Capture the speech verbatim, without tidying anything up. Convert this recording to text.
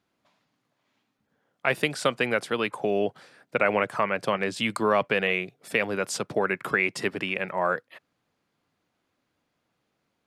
I think something that's really cool that I want to comment on is you grew up in a family that supported creativity and art.